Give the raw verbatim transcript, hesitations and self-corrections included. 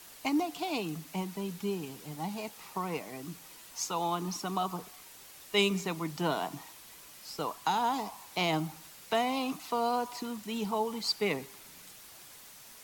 And they came, and they did. And I had prayer and so on and some other things that were done. So I am thankful to the Holy Spirit